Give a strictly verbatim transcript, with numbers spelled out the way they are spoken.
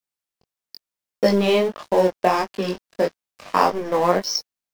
The name Coldbackie could have Norse